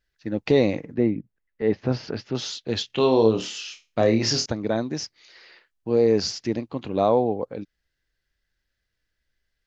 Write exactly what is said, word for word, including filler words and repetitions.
sino que de estas, estos, estos países tan grandes pues tienen controlado el